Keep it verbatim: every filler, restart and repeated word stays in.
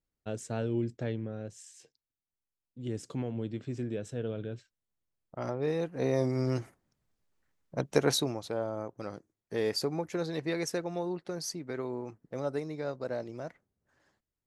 más adulta y más, y es como muy difícil de hacer o algo así. A ver, em, ah, te resumo, o sea, bueno, eh, son mucho no significa que sea como adulto en sí, pero es una técnica para animar.